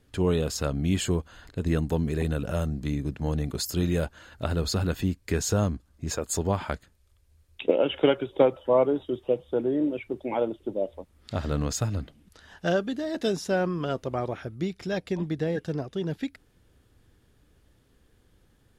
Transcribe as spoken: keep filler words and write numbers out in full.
فيكتوريا سام ميشو الذي ينضم إلينا الآن بجود مورنينج أستراليا. أهلا وسهلا فيك سام، يسعد صباحك. أشكرك أستاذ فارس وأستاذ سليم، أشكركم على الاستضافة. أهلا وسهلا. بداية سام طبعا رحب بك، لكن بداية أعطينا فكرة